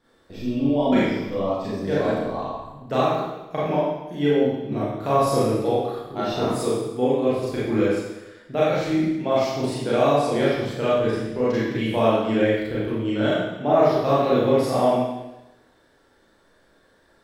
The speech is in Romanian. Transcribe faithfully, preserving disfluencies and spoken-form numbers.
Și nu am păi, văzut acces niciodată la... Dacă, acum e o na, castle talk, așa. Să, doar să speculez. Dacă aș fi, m-aș considera, sau i-aș considera pe C D Projekt rival direct pentru mine, m-ar ajuta într-adevăr să am